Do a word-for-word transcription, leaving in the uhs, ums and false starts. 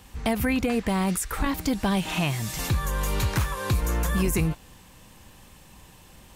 Everyday bags crafted by hand, using